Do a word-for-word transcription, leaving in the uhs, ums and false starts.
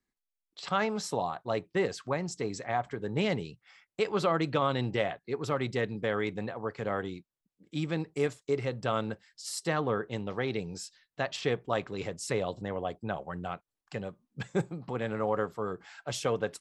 time slot like this, Wednesdays after The Nanny, it was already gone and dead. It was already dead and buried. The network had already, even if it had done stellar in the ratings, that ship likely had sailed, and they were like, no, we're not going to put in an order for a show that's